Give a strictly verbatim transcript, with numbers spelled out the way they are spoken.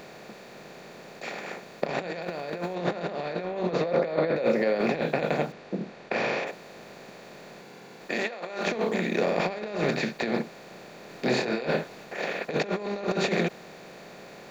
Yani ailem, olma, ailem olmasa var kavga ederdik herhalde. Ya ben çok ya, haylaz bir tiptim lisede. E tabi onlar da çekilip